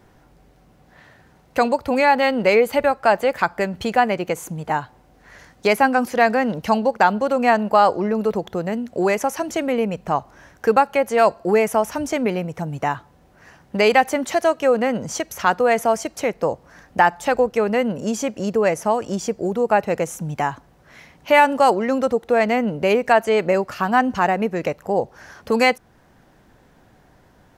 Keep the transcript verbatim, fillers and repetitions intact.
경북 동해안은 내일 새벽까지 가끔 비가 내리겠습니다. 예상 강수량은 경북 남부 동해안과 울릉도 독도는 오에서 삼십 밀리미터, 그 밖의 지역 오에서 삼십 밀리미터입니다. 내일 아침 최저 기온은 십사 도에서 십칠 도, 낮 최고 기온은 이십이 도에서 이십오 도가 되겠습니다. 해안과 울릉도 독도에는 내일까지 매우 강한 바람이 불겠고 동해